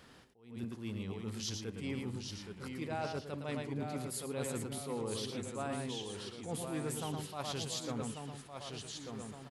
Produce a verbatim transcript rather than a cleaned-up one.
ou em declínio vegetativo, retirada também por motivo de segurança de pessoas e de bens, consolidação de faixas de gestão.